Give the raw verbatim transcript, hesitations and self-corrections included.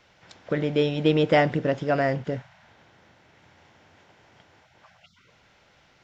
quelli dei, dei miei tempi praticamente.